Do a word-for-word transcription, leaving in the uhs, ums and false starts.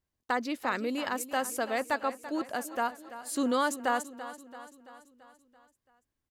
ताजी फॅमिली आसता सगळें ताका पूत आसता सुनो आसता